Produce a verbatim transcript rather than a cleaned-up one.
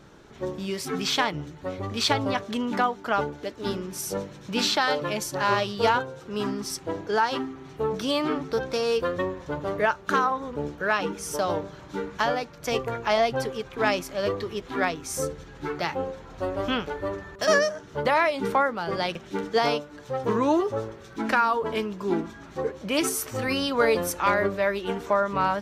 use dishan. Dishan yak ginkaw crop, that means dishan is a yak means like gin to take cow rice. So I like to take I like to eat rice. I like to eat rice. That. Hmm. Uh, they are informal, like like room, cow, and goo. These three words are very informal.